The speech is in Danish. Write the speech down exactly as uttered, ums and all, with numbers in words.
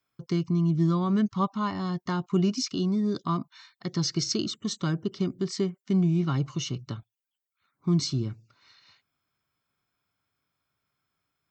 dækning i Hvidovre, men påpeger, at der er politisk enighed om, at der skal ses på støjbekæmpelse ved nye vejprojekter. Hun siger: